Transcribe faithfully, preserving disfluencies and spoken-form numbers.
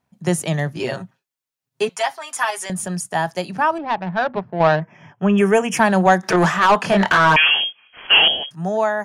this interview. Yeah. It definitely ties in some stuff that you probably haven't heard before when you're really trying to work through how can I more,